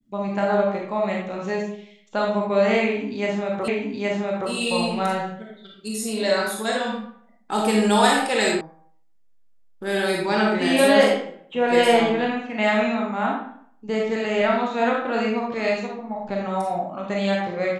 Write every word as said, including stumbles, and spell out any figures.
vomitando lo que come, entonces está un poco débil y eso me preocupa, y eso me preocupa aún Y, más. y si le dan suero, aunque no es que le guste, pero es bueno que Sí, le den yo suero le, yo porque le, yo le son, mencioné a mi mamá de que le diéramos suero, pero dijo que eso como que no, no tenía que ver.